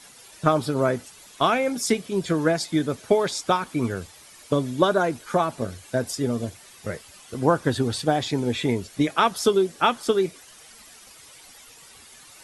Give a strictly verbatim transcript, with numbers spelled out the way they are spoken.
Thompson writes, I am seeking to rescue the poor stockinger, the Luddite cropper. That's, you know, the, right, the workers who are smashing the machines. The obsolete, obsolete